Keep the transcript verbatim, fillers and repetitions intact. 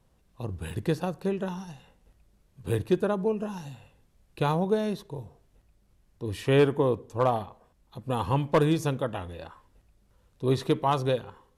और भेड़ के साथ खेल रहा है, भेड़ की तरह बोल रहा है, क्या हो गया इसको? तो शेर को थोड़ा अपना हम पर ही संकट आ गया, तो इसके पास गया